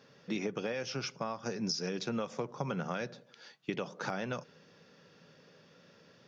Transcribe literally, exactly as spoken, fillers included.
Die hebräische Sprache in seltener Vollkommenheit, jedoch keine